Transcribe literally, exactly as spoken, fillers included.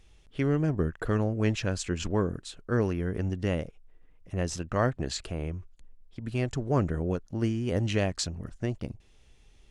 He remembered Colonel Winchester's words earlier in the day, and as the darkness came, he began to wonder what Lee and Jackson were thinking.